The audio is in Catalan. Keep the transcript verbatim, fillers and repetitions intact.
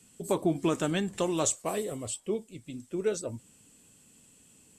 Ocupa completament tot l'espai amb estuc i pintures amb